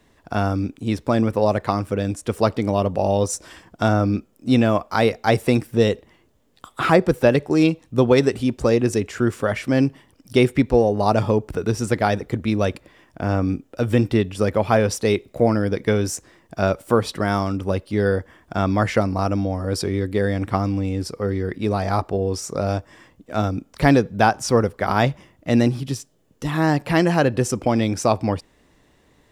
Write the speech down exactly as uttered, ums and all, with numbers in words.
Um, he's playing with a lot of confidence, deflecting a lot of balls. Um, you know, I, I think that hypothetically, the way that he played as a true freshman gave people a lot of hope that this is a guy that could be like um, a vintage, like Ohio State corner that goes uh, first round, like your uh, Marshawn Lattimore's or your Garyon Conley's or your Eli Apple's, uh, um, kind of that sort of guy. And then he just ha- kind of had a disappointing sophomore.